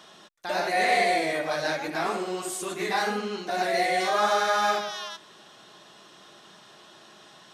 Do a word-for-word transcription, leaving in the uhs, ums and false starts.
तदेव लग्नं सुदिनं तदेव